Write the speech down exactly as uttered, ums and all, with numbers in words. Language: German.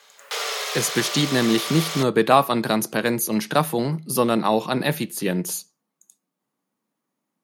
Es besteht nämlich nicht nur Bedarf an Transparenz und Straffung, sondern auch an Effizienz.